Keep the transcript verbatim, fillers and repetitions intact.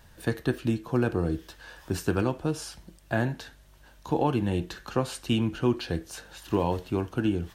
effectively collaborate with developers and coordinate cross-team projects throughout your career.